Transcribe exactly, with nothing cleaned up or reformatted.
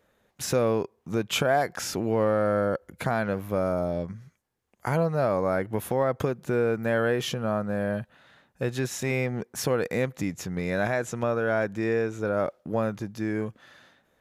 So the tracks were kind of, uh, I don't know, like before I put the narration on there, it just seemed sort of empty to me. And I had some other ideas that I wanted to do.